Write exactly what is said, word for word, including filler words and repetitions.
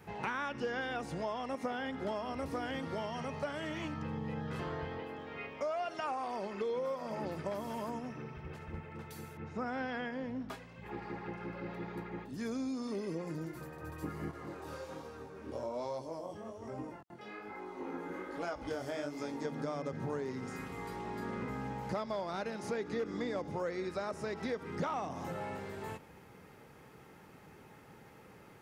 I just wanna thank, wanna thank, wanna thank, oh Lord, oh, thank you, Lord. Clap your hands and give God a praise. Come on, I didn't say give me a praise, I said give God